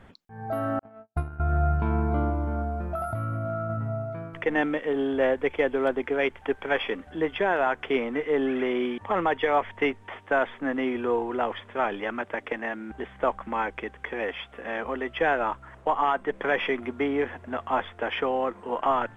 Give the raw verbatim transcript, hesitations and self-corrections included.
Kien hemm dik jgħidula the Great Depression. Li ġara kien illi bħalma ġara ftit ta' snin ilu l-Awstralja meta kien hemm l-stock market crashed u li ġara waqa' depression kbir, nuqqas ta' xogħol u qatt